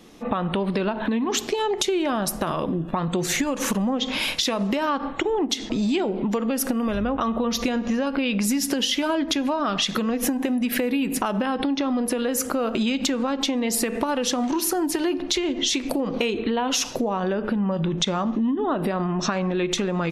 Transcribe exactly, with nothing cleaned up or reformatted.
pantofi de la... Noi nu știam ce e asta, pantofiori frumoși, și abia atunci eu, vorbesc în numele meu, am conștientizat că există și altceva și că noi suntem diferiți. Abia atunci am înțeles că e ceva ce ne separă și am vrut să înțeleg ce și cum. Ei, la școală, când mă duceam, nu aveam hainele cele mai